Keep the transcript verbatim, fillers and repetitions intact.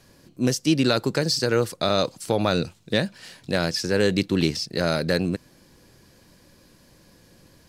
mesti dilakukan secara uh, formal, ya, ya, secara ditulis, ya, dan